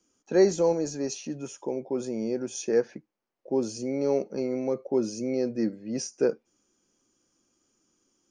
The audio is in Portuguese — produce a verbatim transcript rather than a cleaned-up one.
Três homens vestidos como cozinheiros-chefe cozinham em uma cozinha de vista